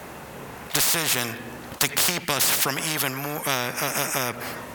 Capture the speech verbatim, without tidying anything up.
decision to keep us from even more uh, uh, uh,